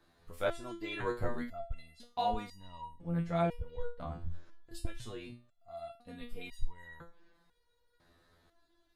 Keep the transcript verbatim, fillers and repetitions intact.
Professional data recovery companies always know when a drive's been worked on, especially uh, in the case where